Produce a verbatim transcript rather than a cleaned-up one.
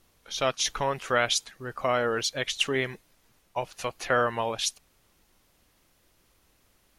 Such contrast requires extreme optothermal stimulation.